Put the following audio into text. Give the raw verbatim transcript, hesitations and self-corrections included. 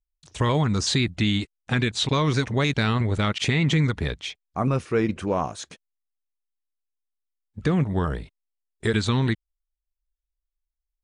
Throw in the C D, and it slows it way down without changing the pitch. I'm afraid to ask. Don't worry. It is only